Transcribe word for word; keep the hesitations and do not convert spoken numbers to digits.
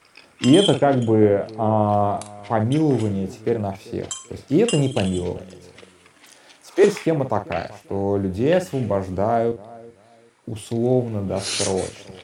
И это как бы а, помилование теперь на всех. То есть, и это не помилование. Теперь схема такая, что людей освобождают условно-досрочно.